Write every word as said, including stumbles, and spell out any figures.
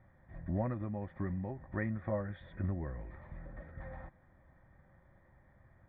one of the most remote rainforests in the world.